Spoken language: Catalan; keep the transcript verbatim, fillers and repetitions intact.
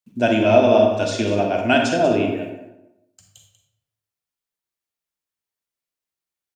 derivada de l'adaptació de la garnatxa a l'illa.